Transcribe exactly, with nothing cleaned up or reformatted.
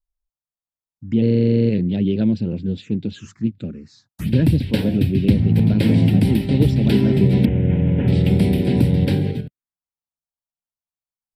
Bien, ya llegamos a los doscientos suscriptores. Gracias por ver los videos de Banco y todos avanzando.